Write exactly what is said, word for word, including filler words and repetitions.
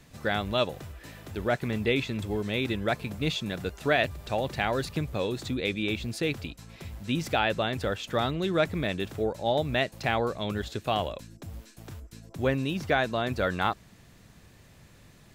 ground level. The recommendations were made in recognition of the threat tall towers can pose to aviation safety. These guidelines are strongly recommended for all Met Tower owners to follow. When these guidelines are not